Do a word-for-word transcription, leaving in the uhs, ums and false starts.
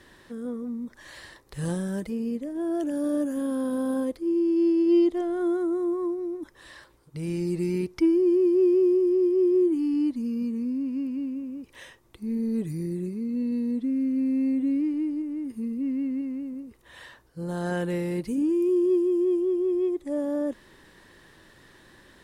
Da dee da da da dee dum, dee dee dee dee dee dee dee dee la dee dee da.